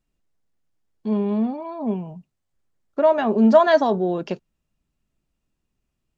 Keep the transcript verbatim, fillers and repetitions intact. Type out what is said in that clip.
음. 그러면 운전해서 뭐 이렇게